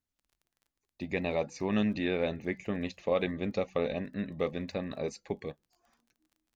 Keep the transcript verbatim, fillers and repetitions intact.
Die Generationen, die ihre Entwicklung nicht vor dem Winter vollenden, überwintern als Puppe.